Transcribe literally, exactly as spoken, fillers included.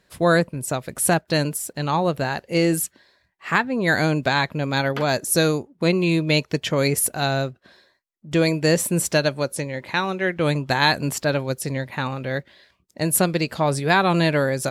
self-worth and self-acceptance and all of that is having your own back no matter what. So when you make the choice of doing this instead of what's in your calendar, doing that instead of what's in your calendar, and somebody calls you out on it or is